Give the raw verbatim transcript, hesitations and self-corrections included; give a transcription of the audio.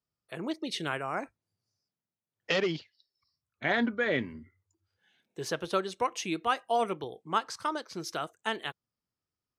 And with me tonight are... Eddie. And Ben. This episode is brought to you by Audible, Mike's Comics and Stuff, and